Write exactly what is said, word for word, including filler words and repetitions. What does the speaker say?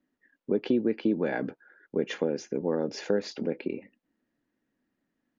WikiWikiWeb, which was the world's first wiki.